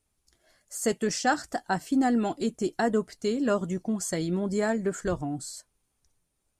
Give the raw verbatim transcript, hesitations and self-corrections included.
Cette charte a finalement été adoptée lors du Conseil mondial de Florence.